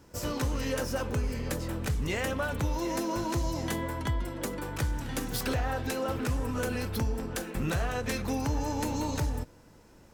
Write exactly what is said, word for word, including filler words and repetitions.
Целуя забыть не могу, взгляды ловлю на лету, на бегу.